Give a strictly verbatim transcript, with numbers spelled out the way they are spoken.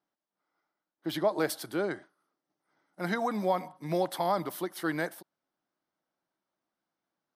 because you've got less to do. And who wouldn't want more time to flick through Netflix?